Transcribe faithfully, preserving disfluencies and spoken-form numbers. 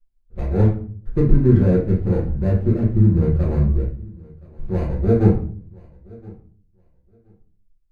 того, что приближается срок сдачи очередной колонки. Слава Богу!